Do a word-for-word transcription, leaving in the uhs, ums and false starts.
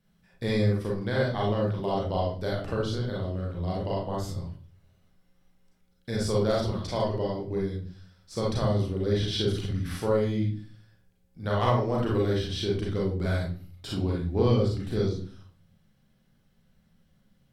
And from that, I learned a lot about that person, and I learned a lot about myself. And so that's what I talk about when sometimes relationships can be frayed. Now, I don't want the relationship to go back to what it was, because